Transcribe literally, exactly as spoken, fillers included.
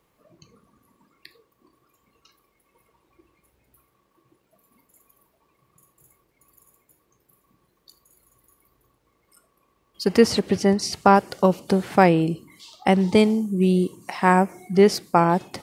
So this represents path of the file, and then we have this path